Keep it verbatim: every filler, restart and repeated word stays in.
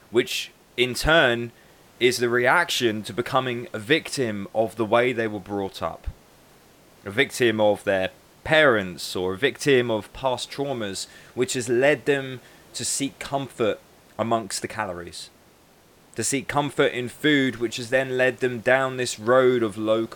which in turn is the reaction to becoming a victim of the way they were brought up. A victim of their parents, or a victim of past traumas, which has led them to seek comfort amongst the calories. To seek comfort in food, which has then led them down this road of low